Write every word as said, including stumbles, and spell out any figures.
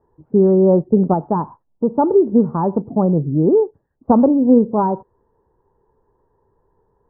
serious, things like that. So somebody who has a point of view, somebody who's like,